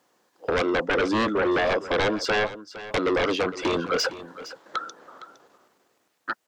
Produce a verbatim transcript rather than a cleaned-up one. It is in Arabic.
ولا البرازيل ولا فرنسا ولا الأرجنتين مثلا.